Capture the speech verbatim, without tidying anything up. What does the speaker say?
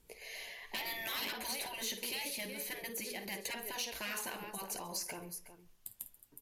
Eine neuapostolische Kirche befindet sich an der Töpferstraße am Ortsausgang.